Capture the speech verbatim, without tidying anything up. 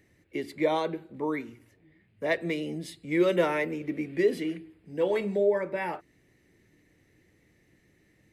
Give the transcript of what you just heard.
It's God-breathed. That means you and I need to be busy knowing more about it.